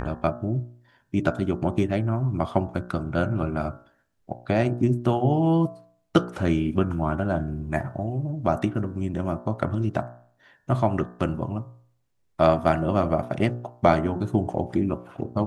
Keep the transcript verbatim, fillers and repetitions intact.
là bà muốn đi tập thể dục mỗi khi thấy nó, mà không phải cần đến gọi là một cái yếu tố tức thì bên ngoài, đó là não bà tiết ra dopamine để mà có cảm hứng đi tập. Nó không được bền vững lắm. Ờ, và nữa, và, và phải ép bà vô cái khuôn khổ kỷ luật của thói